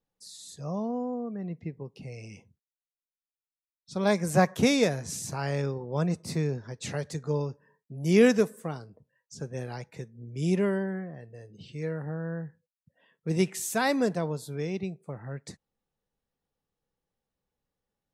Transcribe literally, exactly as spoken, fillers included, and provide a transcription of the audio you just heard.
So many people came. So like Zacchaeus, I wanted to, I tried to go near the front so that I could meet her and then hear her. With excitement, I was waiting for her to